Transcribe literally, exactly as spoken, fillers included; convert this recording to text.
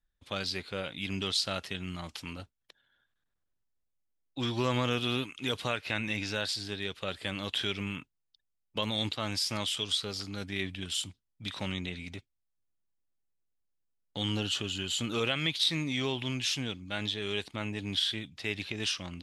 Yapay zeka yirmi dört saat elinin altında. Uygulamaları yaparken, egzersizleri yaparken atıyorum bana on tane sınav sorusu hazırla diyebiliyorsun bir konuyla ilgili. Onları çözüyorsun. Öğrenmek için iyi olduğunu düşünüyorum. Bence öğretmenlerin işi tehlikede şu anda.